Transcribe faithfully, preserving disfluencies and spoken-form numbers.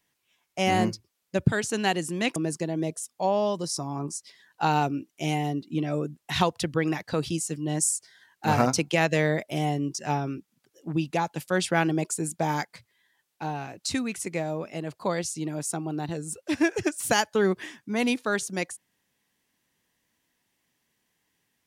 And mm-hmm. the person that is mixing is going to mix all the songs um, and, you know, help to bring that cohesiveness uh, uh-huh. together. And um, we got the first round of mixes back uh, two weeks ago. And of course, you know, as someone that has sat through many first mix